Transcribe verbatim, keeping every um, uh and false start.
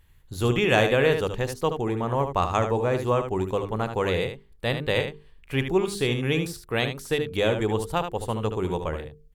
যদি ৰাইডাৰে যথেষ্ট পৰিমাণৰ পাহাৰ বগাই যোৱাৰ পৰিকল্পনা কৰে, তেন্তে ট্ৰিপল চেইনৰিংছ ক্ৰেংকছেট গিয়াৰ ব্যৱস্থা পছন্দ কৰিব পাৰে।